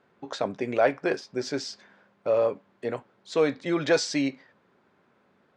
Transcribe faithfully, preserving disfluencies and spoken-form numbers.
look something like this. This is, uh, you know, so it, you'll just see